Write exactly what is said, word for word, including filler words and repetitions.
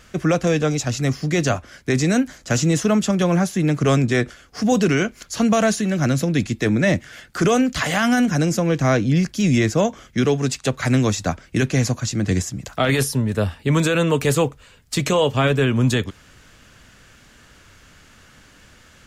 블라터 회장이 자신의 후계자 내지는 자신이 수렴 청정을 할 수 있는 그런 이제 후보들을 선발할 수 있는 가능성도 있기 때문에 그런 다양한 가능성을 다 읽기 위해서 유럽으로 직접 가는 것이다. 이렇게 해석하시면 되겠습니다. 알겠습니다. 이 문제는 뭐 계속 지켜봐야 될 문제고요.